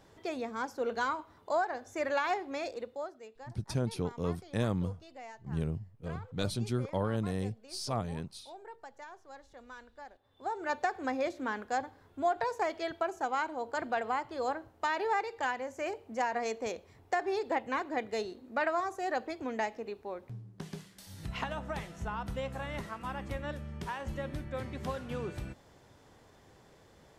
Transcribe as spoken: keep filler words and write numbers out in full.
के यहाँ सुलगांव और सिरलाय में रिपोर्ट देकर potential of M, you know, uh, messenger R N A science. उम्र पचास वर्ष मानकर वह मृतक महेश मानकर मोटरसाइकिल पर सवार होकर बड़वा की ओर पारिवारिक कार्य से जा रहे थे, तभी घटना घट गई। बड़वा से रफीक मुंडा की रिपोर्ट। हेलो फ्रेंड्स, आप देख रहे हैं हमारा channel S W twenty four news.